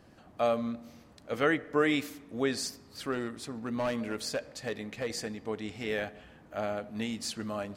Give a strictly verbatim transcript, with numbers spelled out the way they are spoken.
Um, a very brief whiz through sort of reminder of Sept TED in case anybody here uh, needs remind,